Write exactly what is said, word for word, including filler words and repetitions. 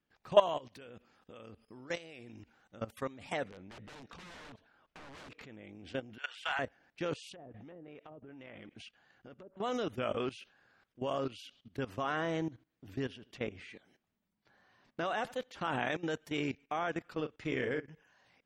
called uh, uh, rain uh, from heaven. They've been called awakenings, and as I just said, many other names. Uh, but one of those was divine visitation. Now, at the time that the article appeared,